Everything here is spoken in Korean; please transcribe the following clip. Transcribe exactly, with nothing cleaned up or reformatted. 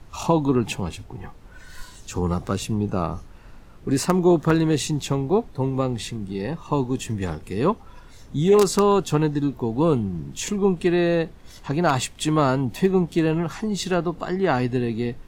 허그를 청하셨군요. 좋은 아빠십니다. 우리 삼구오팔님의 신청곡 동방신기의 허그 준비할게요. 이어서 전해드릴 곡은 출근길에 하긴 아쉽지만 퇴근길에는 한시라도 빨리 아이들에게